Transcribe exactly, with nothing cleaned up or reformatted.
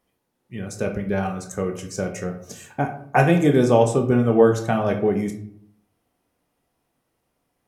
you know, stepping down as coach, et cetera. I, I think it has also been in the works, kind of like what you